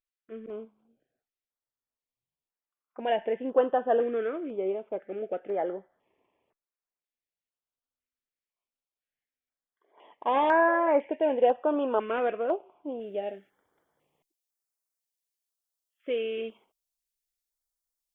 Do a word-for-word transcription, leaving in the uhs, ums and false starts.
Ujú. Como a las tres cincuenta sale uno, ¿no? Y ya llega hasta como cuatro y algo. Ah, es que te vendrías con mi mamá, ¿verdad? Y ya. Sí.